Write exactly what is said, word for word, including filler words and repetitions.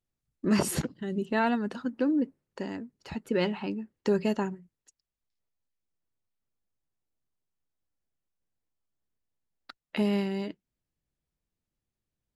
بس بعد كده لما تاخد لون بت... بتحطي بقى الحاجة تبقى كده اتعمل. آه